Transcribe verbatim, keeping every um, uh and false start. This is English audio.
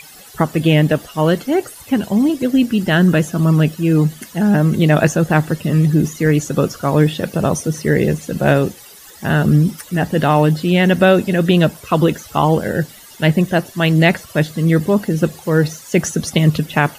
propaganda politics can only really be done by someone like you, um, you know, a South African who's serious about scholarship, but also serious about um, methodology and about, you know, being a public scholar. And I think that's my next question. Your book is, of course, six substantive chapters